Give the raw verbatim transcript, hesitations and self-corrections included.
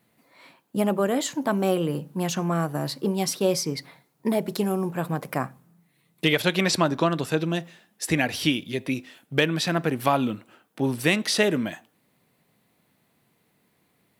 Για να μπορέσουν τα μέλη μιας ομάδας ή μιας σχέσης να επικοινωνούν πραγματικά. Και γι' αυτό και είναι σημαντικό να το θέτουμε στην αρχή, γιατί μπαίνουμε σε ένα περιβάλλον που δεν ξέρουμε